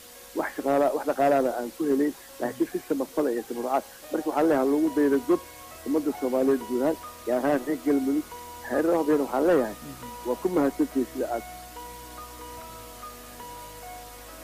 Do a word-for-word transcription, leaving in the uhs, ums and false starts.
wax shaqaala wax dhaqaalaana aan ku helay laakiin si samafal iyo tabarucaad marka waxaa leeyahay lagu dayro god ummadda Soomaaliyeed guud ahaan gaar ahaan reer galmudug xeerar been waxaa leeyahay waa ku mahadsantahay sida aad